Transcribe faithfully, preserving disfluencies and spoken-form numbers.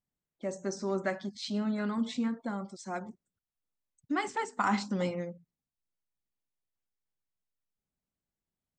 que as pessoas daqui tinham e eu não tinha tanto, sabe? Mas faz parte também, né?